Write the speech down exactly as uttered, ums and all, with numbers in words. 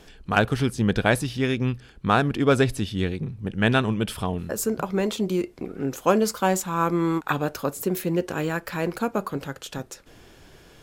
Mal kuschelt sie mit dreißigjährigen, mal mit über sechzigjährigen, mit Männern und mit Frauen. Es sind auch Menschen, die einen Freundeskreis haben, aber trotzdem findet da ja kein Körperkontakt statt.